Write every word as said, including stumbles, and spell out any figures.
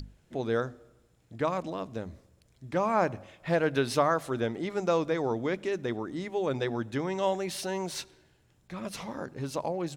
people there, God loved them. God had a desire for them. Even though they were wicked, they were evil, and they were doing all these things, God's heart has always